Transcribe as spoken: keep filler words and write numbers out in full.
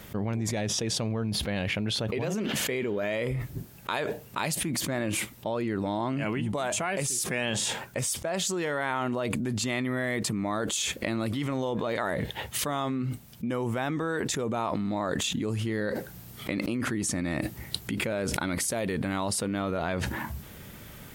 or one of these guys say some word in Spanish, I'm just like, it what? Doesn't fade away. I I speak Spanish all year long. Yeah, we but try to speak Spanish, especially around like the January to March, and like even a little bit like all right, from November to about March, you'll hear an increase in it because I'm excited, and I also know that I've